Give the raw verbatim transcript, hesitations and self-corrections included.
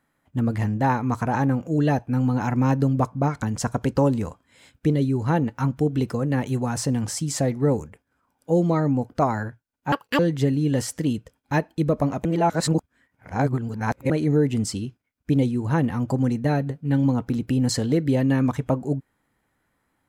na maghanda makaraan ng ulat ng mga armadong bakbakan sa Kapitolyo, pinayuhan ang publiko na iwasan ang Seaside Road, Omar Mukhtar at Al-Jalila Street at iba pang apanilakas ng ragul mo na may emergency, pinayuhan ang komunidad ng mga Pilipino sa Libya na makipag-ug